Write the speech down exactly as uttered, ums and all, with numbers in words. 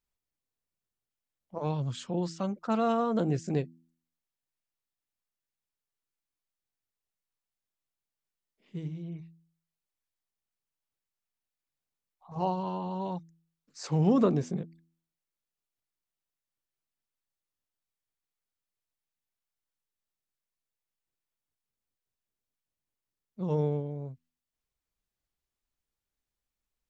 ああ、もう小さんからなんですね。へえ。ああ、そうなんですね。ああ。